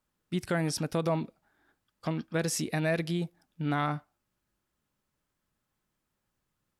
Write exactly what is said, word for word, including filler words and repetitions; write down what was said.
Bitcoin jest metodą konwersji energii na